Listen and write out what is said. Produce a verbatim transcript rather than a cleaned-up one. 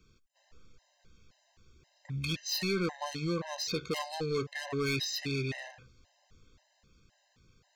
Гессера майора Соколова, первая серия.